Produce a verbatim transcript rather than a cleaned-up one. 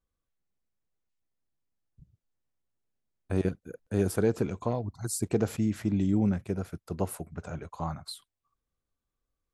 هي هي سريعة الإيقاع، وتحس كده في في ليونة كده في التدفق بتاع الإيقاع نفسه.